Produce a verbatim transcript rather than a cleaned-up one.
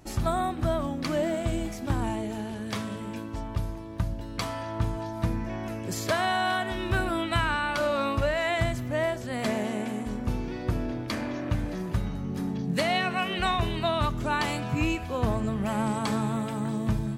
Slumber wakes my eyes. The sun and moon are always present. There are no more crying people around.